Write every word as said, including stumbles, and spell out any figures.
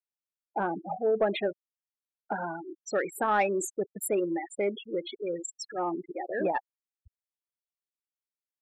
um, a whole bunch of um, sorry signs with the same message, which is strong together. Yeah.